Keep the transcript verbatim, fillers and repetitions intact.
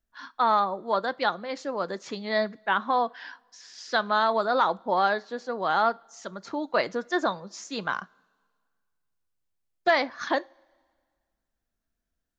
呃，我的表妹是我的情人，然后什么我的老婆就是我要什么出轨，就这种戏嘛。对，很